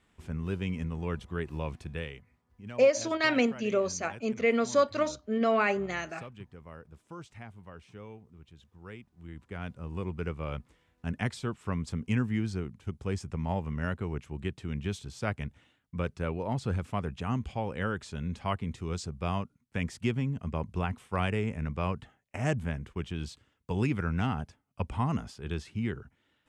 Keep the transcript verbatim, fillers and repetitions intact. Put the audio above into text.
Es una mentirosa. Entre nosotros no hay nada. An excerpt from some interviews that took place at the Mall of America, which we'll get to in just a second. But uh, we'll also have Father John Paul Erickson talking to us about Thanksgiving, about Black Friday, and about Advent, which is, believe it or not, upon us. It is here.